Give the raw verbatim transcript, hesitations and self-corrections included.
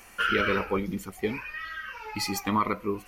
de la polinización y sistema reproductivo.